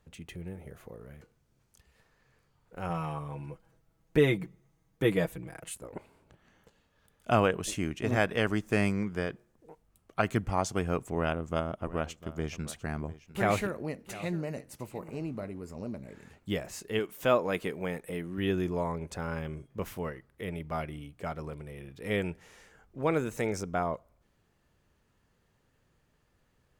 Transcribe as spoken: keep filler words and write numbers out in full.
what you tune in here for, right? Um, big, big effing match, though. Oh, it was huge. It had everything that I could possibly hope for out of uh, a Rush Division scramble. Pretty Cal- sure it went ten minutes before anybody was eliminated. Yes, it felt like it went a really long time before anybody got eliminated. And one of the things about